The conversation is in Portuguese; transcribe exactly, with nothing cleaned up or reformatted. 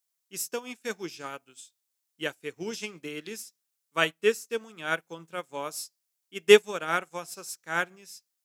estão enferrujados, e a ferrugem deles vai testemunhar contra vós e devorar vossas carnes